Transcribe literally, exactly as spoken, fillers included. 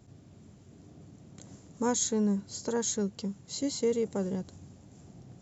машины страшилки все серии подряд